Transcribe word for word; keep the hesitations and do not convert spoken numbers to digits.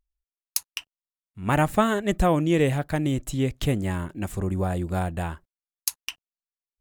Maraba nĩ taũni ĩrĩa ĩhakanĩtie Kenya na bũrũri wa Uganda.